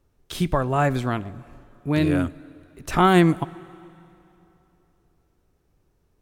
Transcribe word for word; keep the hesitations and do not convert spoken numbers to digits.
keep our lives running. When yeah. time